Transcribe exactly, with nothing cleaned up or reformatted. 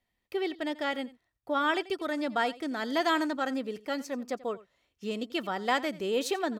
Bike വിൽപ്പനക്കാരൻ quality കുറഞ്ഞ bike നല്ലതാണെന്ന് പറഞ്ഞ് വിൽക്കാൻ ശ്രമിച്ചപ്പോൾ എനിക്ക് വല്ലാതെ ദേഷ്യം വന്നു.